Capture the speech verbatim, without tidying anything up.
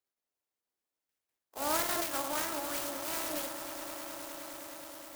Hola, amigo Juan, muy bien.